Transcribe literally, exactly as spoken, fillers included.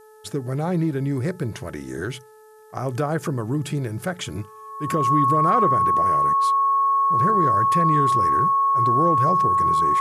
that when I need a new hip in twenty years, I'll die from a routine infection because we've run out of antibiotics. Well, here we are ten years later, and the World Health Organization